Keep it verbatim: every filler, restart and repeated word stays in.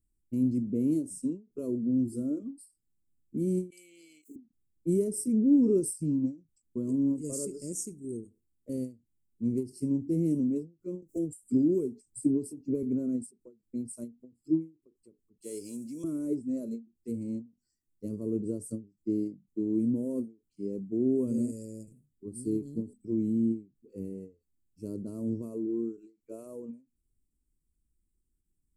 rende bem, assim, para alguns anos, e, e é seguro, assim, né? Tipo, é uma é, parada... É seguro. É, investir num terreno, mesmo que eu não construa, tipo, se você tiver grana aí, você pode pensar em construir, porque, porque aí rende mais, né? Além do terreno, tem a valorização de ter, do imóvel, que é boa, é... né? Você uhum. construir, é, já dá um valor legal, né?